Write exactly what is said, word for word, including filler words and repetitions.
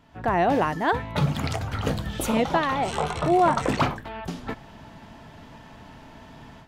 까요, 라나? 제발. 우와.